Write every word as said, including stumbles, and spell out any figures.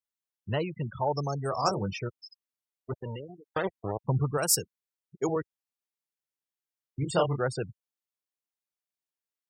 Now you can call them on your auto insurance with the name of the price from Progressive. It works. You tell Progressive